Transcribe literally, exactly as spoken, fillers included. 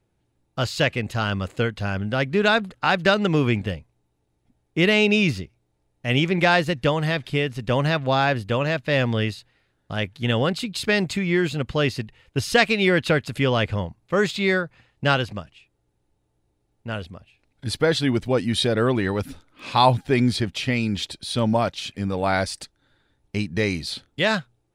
a second time, a third time. And like, dude, I've I've done the moving thing. It ain't easy. And even guys that don't have kids, that don't have wives, don't have families, like, you know, once you spend two years in a place, it, the second year it starts to feel like home. First year, not as much. Not as much. Especially with what you said earlier, with how things have changed so much in the last eight days. Yeah.